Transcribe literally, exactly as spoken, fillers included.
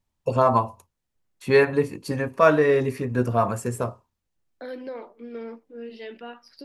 Drama. Tu aimes les, tu n'aimes pas les, les films de drama, c'est ça? Ah non, non, euh, j'aime pas. Surtout